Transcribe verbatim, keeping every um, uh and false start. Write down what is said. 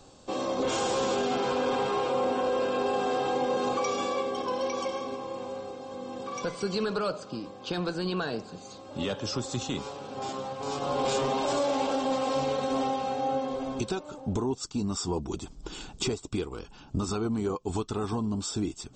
Подсудимый Бродский, чем вы занимаетесь? Я пишу стихи. Итак, Бродский на свободе. Часть первая. Назовем ее «В отраженном свете».